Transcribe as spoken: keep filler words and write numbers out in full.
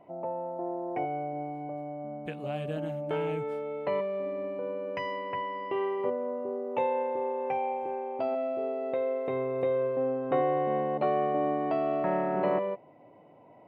Bit louder now.